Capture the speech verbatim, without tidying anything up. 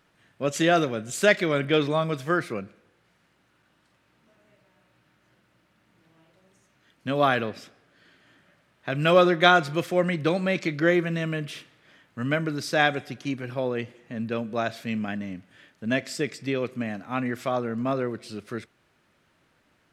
What's the other one? The second one goes along with the first one. No idols. Have no other gods before me. Don't make a graven image. Remember the Sabbath to keep it holy, and don't blaspheme my name. The next six deal with man. Honor your father and mother, which is the first